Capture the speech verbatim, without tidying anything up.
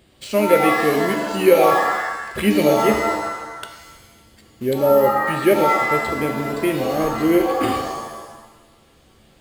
Changue avec euh, multi-prise, euh, on va dire. Il y en a plusieurs, je ne peux pas trop bien vous montrer, il y en a un, deux,